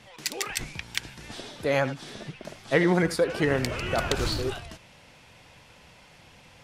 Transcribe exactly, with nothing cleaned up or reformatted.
Damn. Everyone except Kieran got put to sleep.